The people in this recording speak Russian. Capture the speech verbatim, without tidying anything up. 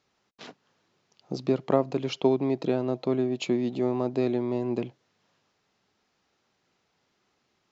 сбер правда ли что у дмитрия анатольевича видеомодели мендель